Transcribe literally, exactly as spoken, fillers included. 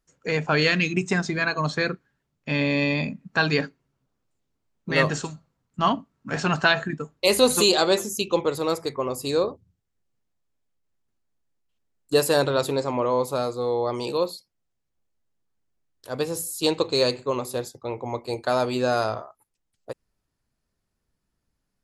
eh, Fabián y Cristian se iban a conocer eh, tal día, mediante No. Zoom, ¿no? Eso no estaba escrito. Eso Eso, sí, a veces sí con personas que he conocido, ya sean relaciones amorosas o amigos, a veces siento que hay que conocerse, con, como que en cada vida